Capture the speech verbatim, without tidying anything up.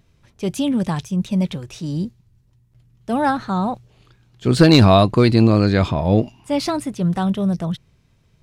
就进入到今天的主题。董事长好。主持人你好，各位听众大家好。在上次节目当中呢，董事